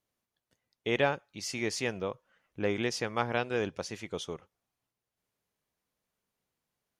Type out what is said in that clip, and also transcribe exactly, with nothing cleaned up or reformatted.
Era, y sigue siendo, la iglesia más grande del Pacífico Sur.